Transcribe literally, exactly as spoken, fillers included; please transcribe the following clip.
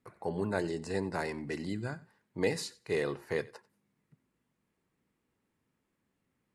Com una llegenda envellida més que el fet.